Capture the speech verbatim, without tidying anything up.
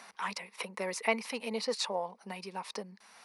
I don't think there is anything in it at all, Lady Lufton.